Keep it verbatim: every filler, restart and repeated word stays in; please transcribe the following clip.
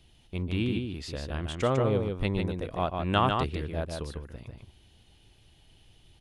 Indeed, he said, I am strongly of opinion that they ought not to hear that sort of thing.